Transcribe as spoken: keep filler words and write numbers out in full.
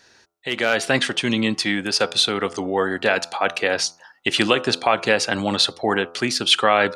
Hey guys, thanks for tuning into this episode of the Warrior Dads podcast. If you like this podcast and want to support it, please subscribe,